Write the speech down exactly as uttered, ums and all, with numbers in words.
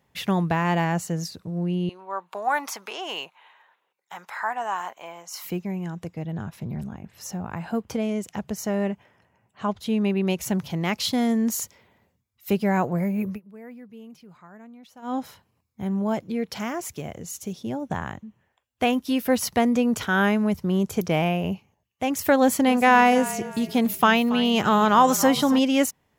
badasses we were born to be. And part of that is figuring out the good enough in your life. So I hope today's episode helped you maybe make some connections, figure out where you where you're being too hard on yourself and what your task is to heal that. Thank you for spending time with me today. Thanks for listening, guys. You can find me on all the social medias.